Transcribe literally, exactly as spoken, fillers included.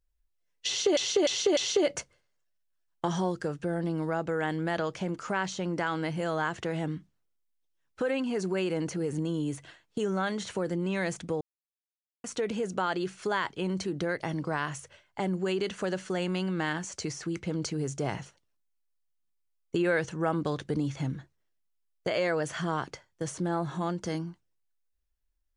Shit, shit, shit, shit! A hulk of burning rubber and metal came crashing down the hill after him. Putting his weight into his knees, he lunged for the nearest boulder, plastered his body flat into dirt and grass, and waited for the flaming mass to sweep him to his death. The earth rumbled beneath him. The air was hot, the smell haunting.